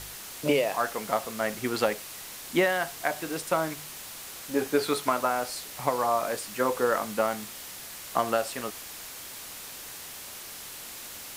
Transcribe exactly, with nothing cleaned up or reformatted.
Yeah. Arkham Gotham Knight. He was like, yeah, after this time, this, this was my last hurrah as the Joker. I'm done. Unless, you know...